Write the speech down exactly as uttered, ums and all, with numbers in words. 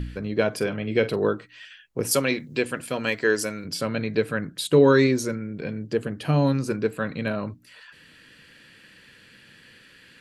And you got to, I mean, you got to work with so many different filmmakers and so many different stories and, and different tones and different, you know,